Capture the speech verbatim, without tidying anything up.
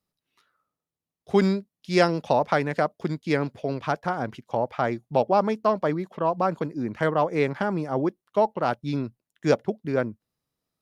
คุณเกียง ขออภัยนะครับ คุณเกียง พงษ์พัฒน์ ถ้าอ่านผิดขออภัย บอกว่า "ไม่ต้องไปวิเคราะห์บ้านคนอื่น ไทยเราเองห้ามมีอาวุธก็กราดยิงเกือบทุกเดือน"